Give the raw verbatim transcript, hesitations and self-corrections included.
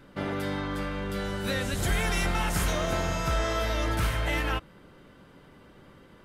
There's a dream in my soul.